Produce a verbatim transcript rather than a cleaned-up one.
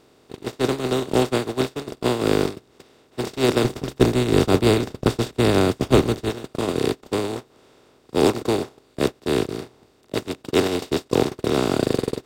jeg sætter mig ned over Værker Wilson, og øh, han siger et eller andet fuldstændig øh, rabialt, og så skal jeg forholde mig til det, og øh, prøve at undgå, at, øh, at det ender i shitstorm, eller øh,